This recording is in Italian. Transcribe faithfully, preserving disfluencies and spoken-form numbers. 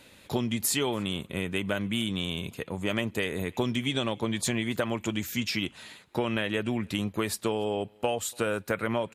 condizioni eh, dei bambini che ovviamente eh, condividono condizioni di vita molto difficili con gli adulti in questo post terremoto.